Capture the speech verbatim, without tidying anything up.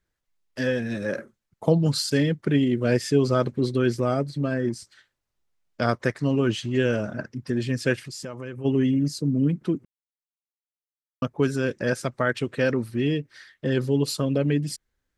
É, como sempre, vai ser usado para os dois lados, mas a tecnologia, a inteligência artificial vai evoluir isso muito. Uma coisa, essa parte eu quero ver é a evolução da medicina.